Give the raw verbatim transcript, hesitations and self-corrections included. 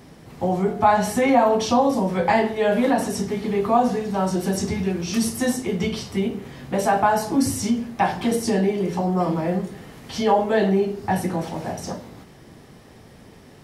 On veut passer à autre chose, on veut améliorer la société québécoise, vivre dans une société de justice et d'équité, mais ça passe aussi par questionner les fondements mêmes qui ont mené à ces confrontations.